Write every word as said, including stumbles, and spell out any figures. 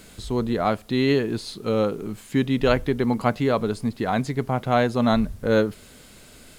So, die AfD ist äh, für die direkte Demokratie, aber das ist nicht die einzige Partei, sondern äh,